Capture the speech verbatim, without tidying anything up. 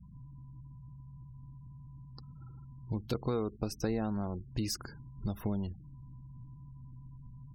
Вот такой вот постоянно вот писк на фоне.